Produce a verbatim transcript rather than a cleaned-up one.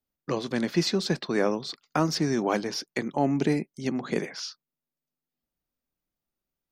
Los beneficios estudiados han sido iguales en hombre y en mujeres.